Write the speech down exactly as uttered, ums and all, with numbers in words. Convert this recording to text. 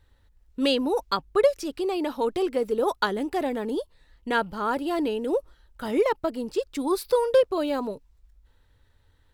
మేము అప్పుడే check in అయిన హోటల్ గదిలో అలంకరణని నా భార్య, నేను కళ్ళప్పగించి చూస్తూండిపోయాము.